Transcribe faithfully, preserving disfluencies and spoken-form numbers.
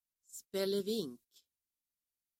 Spelevink.